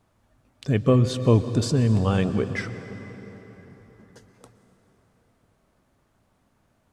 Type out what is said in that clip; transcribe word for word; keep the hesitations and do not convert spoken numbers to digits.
They both spoke the same language.